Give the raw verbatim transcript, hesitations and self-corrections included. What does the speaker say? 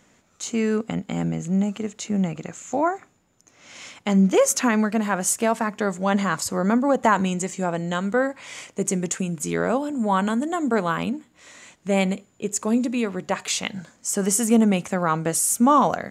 two, and m is negative two, negative four. And this time we're going to have a scale factor of one half. So remember what that means. If you have a number that's in between zero and one on the number line, then it's going to be a reduction. So this is going to make the rhombus smaller.